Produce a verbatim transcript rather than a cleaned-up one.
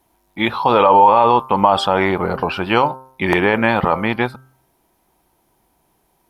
Hijo del abogado Tomás Aguirre Rosselló y de Irene Ramírez García.